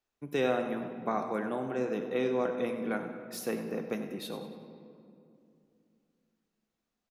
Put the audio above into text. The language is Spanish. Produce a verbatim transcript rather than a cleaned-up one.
Este año, bajo el nombre de Edward England, se independizó.